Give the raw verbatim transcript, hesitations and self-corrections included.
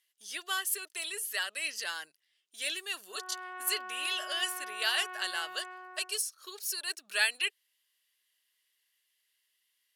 یہ باسیو تیلہِ زیادے جان ییٚلہِ مےٚ وُچھ زِ ڈیل ٲس رعایت علاوٕ أکس خوبصورت برانڈڈ